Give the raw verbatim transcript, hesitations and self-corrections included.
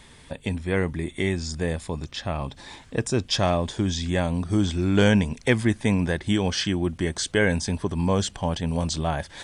invariably is there for the child. It's a child who's young, who's learning everything that he or she would be experiencing for the most part in one's life.